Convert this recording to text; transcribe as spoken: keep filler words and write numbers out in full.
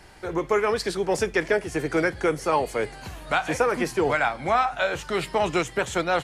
Paul Vermus, qu'est-ce que vous pensez de quelqu'un qui s'est fait connaître comme ça, en fait? Bah, c'est ça ma question. Voilà, moi, euh, ce que je pense de ce personnage